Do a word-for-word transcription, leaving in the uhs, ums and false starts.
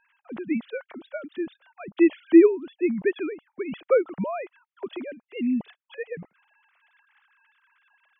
Under these circumstances, I did feel the sting bitterly when he spoke of my putting an end to him.